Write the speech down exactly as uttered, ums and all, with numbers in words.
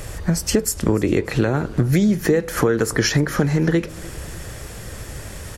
Erst jetzt wurde ihr klar, wie wertvoll das Geschenk von Henrik